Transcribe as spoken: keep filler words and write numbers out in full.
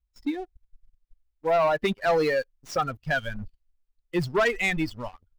Yeah. Well, I think Elliot, son of Kevin, is right and he's wrong.